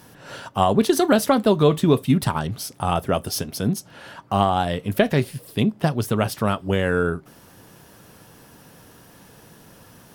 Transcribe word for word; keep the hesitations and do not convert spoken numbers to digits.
uh, which is a restaurant they'll go to a few times uh, throughout The Simpsons. Uh, in fact, I think that was the restaurant where